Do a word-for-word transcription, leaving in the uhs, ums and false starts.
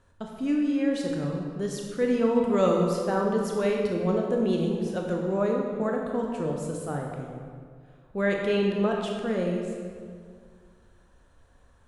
A few years ago, this pretty old rose found its way to one of the meetings of the Royal Horticultural Society, where it gained much praise.